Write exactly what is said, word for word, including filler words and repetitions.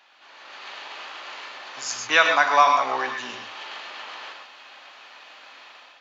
Сбер, на главного уйди.